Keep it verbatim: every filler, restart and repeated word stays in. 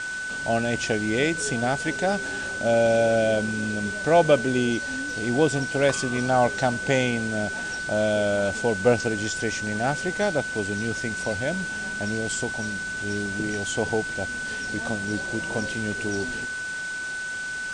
on H I V AIDS in Africa. Um, probably he was interested in our campaign uh, for birth registration in Africa. That was a new thing for him, and we also con we also hope that we, con we could continue to